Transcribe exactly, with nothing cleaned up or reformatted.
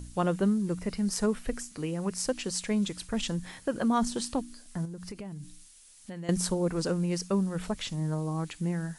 One of them looked at him so fixedly and with such a strange expression that the master stopped and looked again, and then saw it was only his own reflection in a large mirror.